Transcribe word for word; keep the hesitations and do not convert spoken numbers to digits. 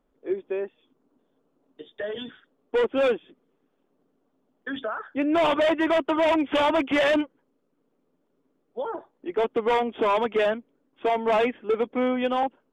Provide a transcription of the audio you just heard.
Who's this? It's Dave. Butters! Who's that? You know, mate, you got the wrong Tom again! What? You got the wrong Tom again. Tom Wright, Liverpool, you know?